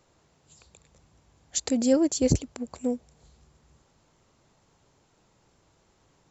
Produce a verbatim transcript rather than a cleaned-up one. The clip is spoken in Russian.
что делать если пукнул